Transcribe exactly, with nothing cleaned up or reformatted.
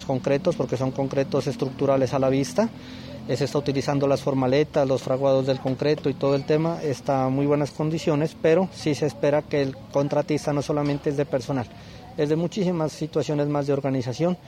concretos, porque son concretos estructurales a la vista. Se está utilizando las formaletas, los fraguados del concreto y todo el tema. Está en muy buenas condiciones, pero sí se espera que el contratista no solamente es de personal, es de muchísimas situaciones más de organización.